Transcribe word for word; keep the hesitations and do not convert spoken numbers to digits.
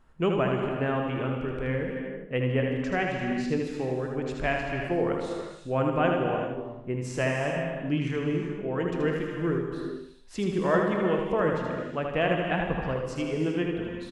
Nobody could now be unprepared, and yet the tragedies henceforward which passed before us, one by one, in sad, leisurely, or in terrific groups, seemed to argue authority like that of apoplexy in the victims.